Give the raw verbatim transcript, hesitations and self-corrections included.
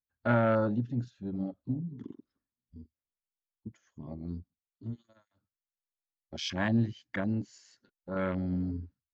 Äh, Lieblingsfilme? Hm, gute Frage. Hm, wahrscheinlich ganz, ähm